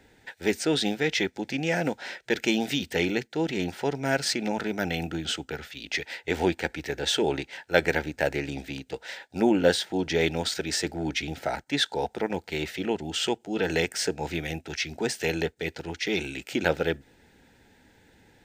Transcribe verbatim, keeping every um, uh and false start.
Vezzosi invece è putiniano perché invita i lettori a informarsi non rimanendo in superficie, e voi capite da soli la gravità dell'invito. Nulla sfugge ai nostri segugi, infatti scoprono che è filorusso pure l'ex Movimento cinque Stelle Petrocelli, chi l'avrebbe